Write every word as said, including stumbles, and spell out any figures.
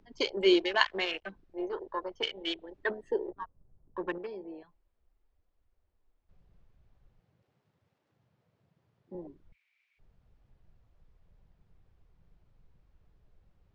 Nói chuyện gì với bạn bè không? Ví dụ có cái chuyện gì muốn tâm sự không? Có vấn đề gì không? Ừm.